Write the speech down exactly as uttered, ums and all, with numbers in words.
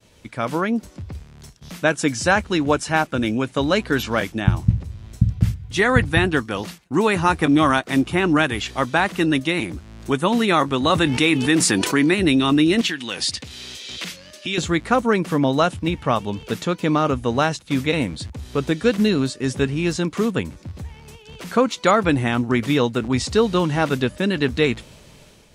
Recovering? That's exactly what's happening with the Lakers right now. Jared Vanderbilt, Rui Hachimura and Cam Reddish are back in the game, with only our beloved Gabe Vincent remaining on the injured list. He is recovering from a left knee problem that took him out of the last few games, but the good news is that he is improving. Coach Darvin Ham revealed that we still don't have a definitive date